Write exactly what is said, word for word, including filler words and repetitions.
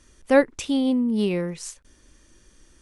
thirteen years.